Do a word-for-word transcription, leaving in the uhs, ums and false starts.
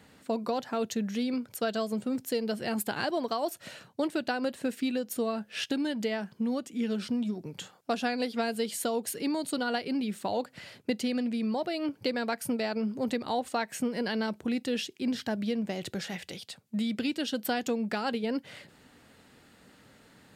Forgot How to Dream zweitausendfünfzehn das erste Album raus und wird damit für viele zur Stimme der nordirischen Jugend. Wahrscheinlich, weil sich Soaks emotionaler Indie-Folk mit Themen wie Mobbing, dem Erwachsenwerden und dem Aufwachsen in einer politisch instabilen Welt beschäftigt. Die britische Zeitung Guardian